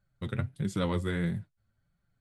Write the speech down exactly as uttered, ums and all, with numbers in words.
¿No creo? Es la voz de,